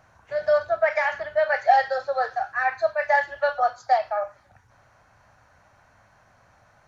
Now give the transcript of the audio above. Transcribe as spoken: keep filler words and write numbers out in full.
तो दो सौ पचास रुपए बच दो सौ बोलता आठ सौ पचास रुपए बचता है अकाउंट।